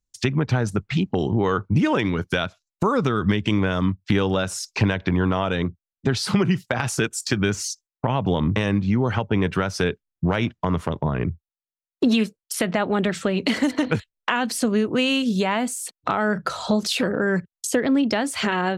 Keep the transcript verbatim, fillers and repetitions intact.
stigmatize the people who are dealing with death, further making them feel less connected. You're nodding. There's so many facets to this problem, and you are helping address it right on the front line. You said that wonderfully. Absolutely. Yes. Our culture certainly does have